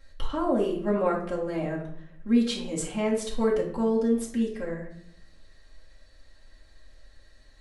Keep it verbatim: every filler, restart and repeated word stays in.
"Polly," remarked the lamb, reaching his hands toward the golden speaker.